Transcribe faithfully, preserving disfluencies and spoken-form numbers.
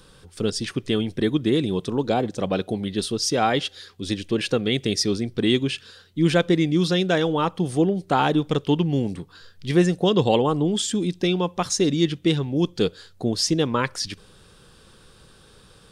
O Francisco tem o emprego dele em outro lugar, ele trabalha com mídias sociais, os editores também têm seus empregos, e o Japeri News ainda é um ato voluntário para todo mundo. De vez em quando rola um anúncio e tem uma parceria de permuta com o Cinemax de